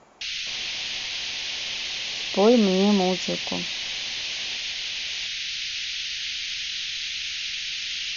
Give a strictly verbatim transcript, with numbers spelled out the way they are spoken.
спой мне музыку